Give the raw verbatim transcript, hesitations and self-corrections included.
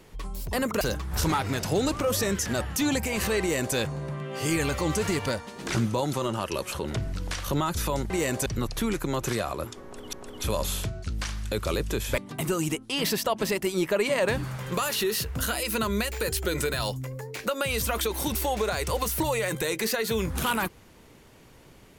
En een praten, gemaakt met honderd procent natuurlijke ingrediënten. Heerlijk om te dippen. Een boom van een hardloopschoen. Gemaakt van ingrediënten, natuurlijke materialen. Zoals eucalyptus. En wil je de eerste stappen zetten in je carrière? Baasjes, ga even naar medpets punt n l. Dan ben je straks ook goed voorbereid op het vlooien- en tekenseizoen. Ga naar